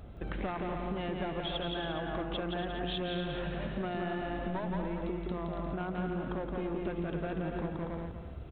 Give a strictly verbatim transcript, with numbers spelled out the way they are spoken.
tak slávnostne završené a ukončené, že sme mohli túto nádhernú kópiu takmer vernú